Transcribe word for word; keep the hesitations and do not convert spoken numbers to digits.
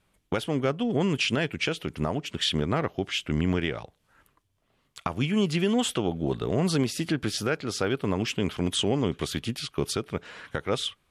восьмом году он начинает участвовать в научных семинарах общества «Мемориал». А в июне девяностого года он заместитель председателя Совета научно-информационного и просветительского центра как раз